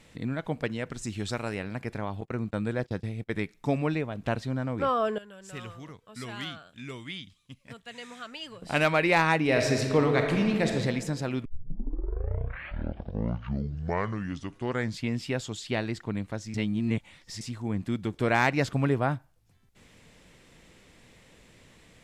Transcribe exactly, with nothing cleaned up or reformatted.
en una compañía prestigiosa radial en la que trabajo preguntándole a ChatGPT cómo levantarse a una novia. No, no, no, no. Se lo juro, o lo sea, vi, lo vi. No tenemos amigos. Ana María Arias es psicóloga clínica, especialista en salud humano y es doctora en ciencias sociales con énfasis en niñez y juventud. Doctora Arias, ¿cómo le va?